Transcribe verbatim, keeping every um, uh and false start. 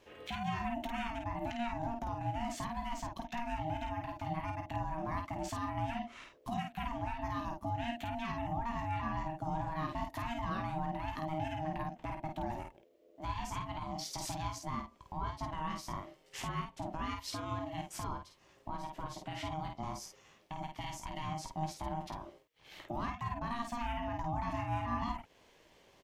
சர்வதேச குற்றவியல் நீதிமன்றத்தில் நடைபெற்று வரும் வழக்கு விசாரணையில் குறுக்கிட முயல்வதாக கூறி கென்யாவின் ஊடகவியலாளருக்கு ஒருவராக கைது ஆணை ஒன்றை அந்த நீதிமன்றம் பிறப்பித்துள்ளது. There is evidence to suggest that Walter Barraza tried to bribe someone he thought was a prosecution witness in the case against Mister Ruto. Walter Barraza